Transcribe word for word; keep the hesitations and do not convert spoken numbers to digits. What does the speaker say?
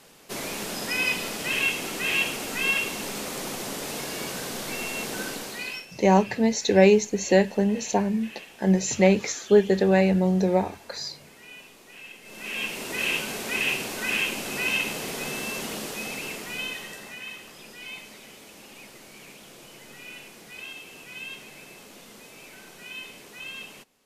The alchemist raised the circle in the sand, and the snake slithered away among the rocks.